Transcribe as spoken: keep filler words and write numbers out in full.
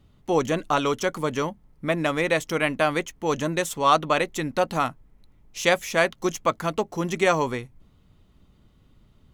ਭੋਜਨ ਆਲੋਚਕ ਵਜੋਂ, ਮੈਂ ਨਵੇਂ ਰੈਸਟੋਰੈਂਟਾਂ ਵਿੱਚ ਭੋਜਨ ਦੇ ਸੁਆਦ ਬਾਰੇ ਚਿੰਤਤ ਹਾਂ। ਸ਼ੈੱਫ ਸ਼ਾਇਦ ਕੁੱਝ ਪੱਖਾਂ ਤੋਂ ਖੁੰਝ ਗਿਆ ਹੋਵੇ।